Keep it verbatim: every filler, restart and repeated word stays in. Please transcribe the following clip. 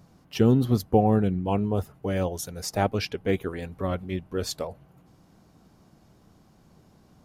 Jones was born in Monmouth, Wales and established a bakery in Broadmead, Bristol.